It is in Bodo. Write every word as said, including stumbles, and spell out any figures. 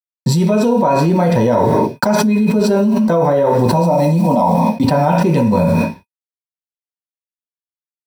जिबाजौ बाजि मायथाइयाव काश्मीरिफोरजों दावहायाव बुथारजानायनि उनाव बिथाङा थैदोंमोन।